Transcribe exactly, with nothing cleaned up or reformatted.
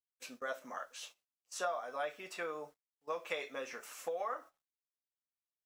and breath marks. So I'd like you to locate measure four